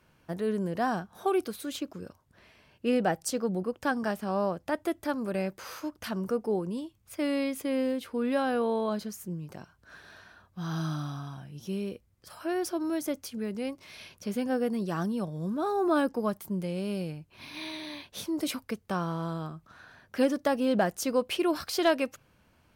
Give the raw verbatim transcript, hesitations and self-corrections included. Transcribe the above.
나르느라 허리도 쑤시고요. 일 마치고 목욕탕 가서 따뜻한 물에 푹 담그고 오니 슬슬 졸려요 하셨습니다. 와, 이게 설 선물 세트면은 제 생각에는 양이 어마어마할 것 같은데 힘드셨겠다. 그래도 딱 일 마치고 피로 확실하게